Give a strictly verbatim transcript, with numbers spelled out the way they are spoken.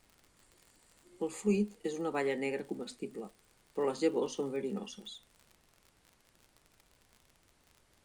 El fruit és una baia negra comestible, però les llavors són verinoses.